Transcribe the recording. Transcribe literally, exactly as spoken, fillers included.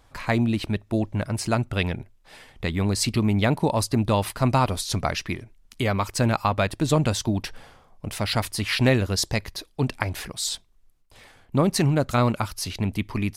heimlich mit Booten ans Land bringen. Der junge Sito Minyanko aus dem Dorf Cambados zum Beispiel. Er macht seine Arbeit besonders gut und verschafft sich schnell Respekt und Einfluss. neunzehnhundertdreiundachtzig nimmt die Polizei